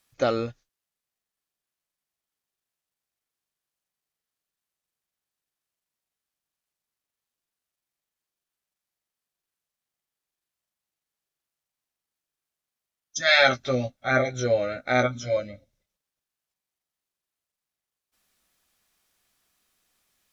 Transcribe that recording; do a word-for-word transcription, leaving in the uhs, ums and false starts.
dal Certo, hai ragione, hai ragione.